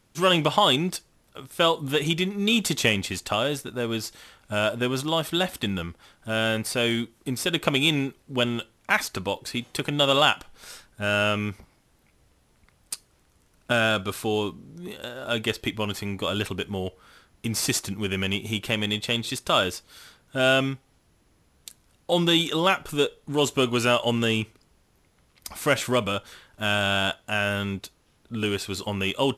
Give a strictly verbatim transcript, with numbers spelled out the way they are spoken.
running behind felt that he didn't need to change his tyres, that there was uh, there was life left in them, and so instead of coming in when asked to box, he took another lap um, uh, before uh, I guess Pete Bonington got a little bit more insistent with him, and he, he came in and changed his tyres. Um, on the lap that Rosberg was out on the fresh rubber uh, and Lewis was on the old